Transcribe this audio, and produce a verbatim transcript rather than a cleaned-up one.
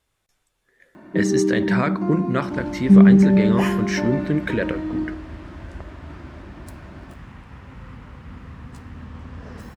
Es ist ein tag- und nachtaktiver Einzelgänger und schwimmt und klettert gut.